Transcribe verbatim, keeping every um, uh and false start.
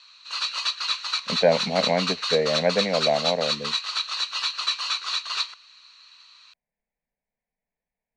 انت مه- مهندس يعني مدني ولا عمارة ولا ايه؟